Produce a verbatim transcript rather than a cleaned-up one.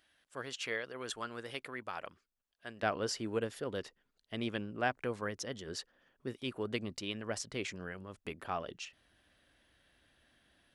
For his chair there was one with a hickory bottom, and doubtless he would have filled it, and even lapped over its edges, with equal dignity in the recitation room of Big College.